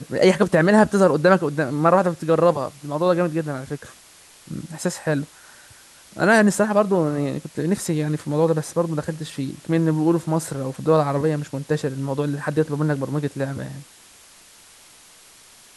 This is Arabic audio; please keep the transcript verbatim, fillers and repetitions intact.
اي حاجه بتعملها بتظهر قدامك قدام مره واحده، بتجربها. الموضوع ده جامد جدا على فكره، احساس حلو. انا يعني الصراحه برضو يعني كنت نفسي يعني في الموضوع ده، بس برضو ما دخلتش فيه، كمان إن بيقولوا في مصر او في الدول العربيه مش منتشر الموضوع اللي حد يطلب منك برمجه لعبه يعني.